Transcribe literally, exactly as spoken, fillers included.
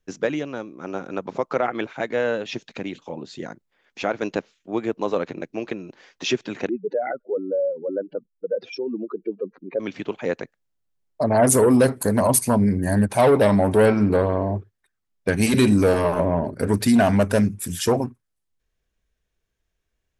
بالنسبه لي انا انا انا بفكر اعمل حاجه شيفت كارير خالص يعني. مش عارف انت في وجهه نظرك انك ممكن تشيفت الكارير بتاعك، ولا ولا انت بدات في شغل وممكن تفضل مكمل فيه طول حياتك؟ انا عايز اقول لك انا اصلا يعني متعود على موضوع ال- تغيير ال- الروتين عامه في الشغل.